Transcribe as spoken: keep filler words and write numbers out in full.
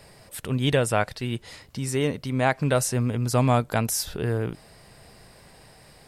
Und jeder sagt, die, die, sehen, die merken das im, im Sommer ganz äh,